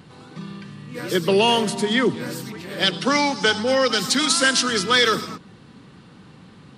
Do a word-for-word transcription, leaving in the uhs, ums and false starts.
It belongs to you. And prove that more than two centuries later,